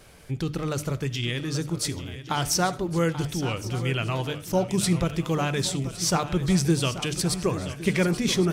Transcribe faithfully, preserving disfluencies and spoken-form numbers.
Tra la strategia e l'esecuzione. Al S A P World Tour duemilanove focus in particolare su S A P Business Objects Explorer, che garantisce una